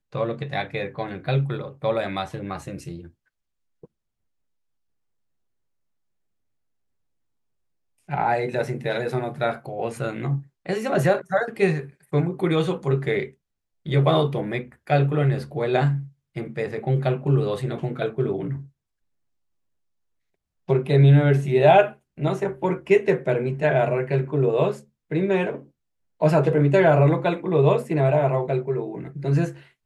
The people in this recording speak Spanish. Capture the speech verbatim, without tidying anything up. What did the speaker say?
Todo lo que tenga que ver con el cálculo, todo lo demás es más sencillo. Ay, las integrales son otras cosas, ¿no? Eso es demasiado, ¿sabes qué? Fue muy curioso porque yo cuando tomé cálculo en la escuela, empecé con cálculo dos y no con cálculo uno. Porque mi universidad, no sé por qué te permite agarrar cálculo dos primero. O sea, te permite agarrarlo cálculo dos sin haber agarrado cálculo uno. Entonces,